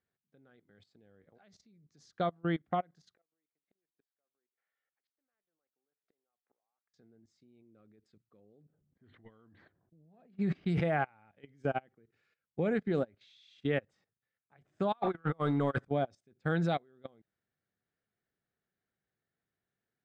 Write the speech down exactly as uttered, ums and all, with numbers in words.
the nightmare scenario. I see discovery, product discovery, continuous discovery. I just imagine like lifting up rocks and then seeing nuggets of gold. Just worms. What you? Yeah, exactly. What if you're like, shit, I thought we were going northwest. It turns out we were going